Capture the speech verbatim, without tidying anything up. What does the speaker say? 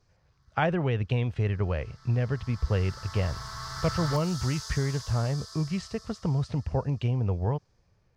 Either way, the game faded away, never to be played again. But for one brief period of time, Oogie Stick was the most important game in the world.